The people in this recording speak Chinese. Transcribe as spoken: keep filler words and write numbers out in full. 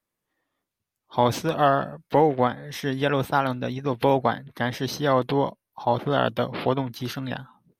豪斯尔博物馆是耶路撒冷的一座博物馆，展示西奥多·豪斯尔的活动及生涯。